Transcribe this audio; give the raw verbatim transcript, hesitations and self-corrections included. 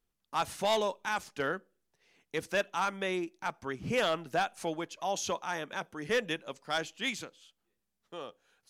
I follow after, if that I may apprehend that for which also I am apprehended of Christ Jesus. Huh.